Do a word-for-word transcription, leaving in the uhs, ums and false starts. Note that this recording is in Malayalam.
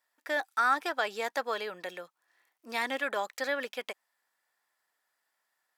ക്ക് ആകെ വയ്യാത്ത പോലെയുണ്ടല്ലോ. ഞാനൊരു ഡോക്ടറെ വിളിക്കട്ടെ?